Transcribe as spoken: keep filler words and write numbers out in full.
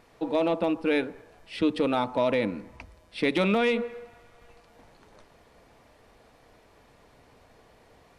গণতন্ত্রের সূচনা করেন। সেজন্যই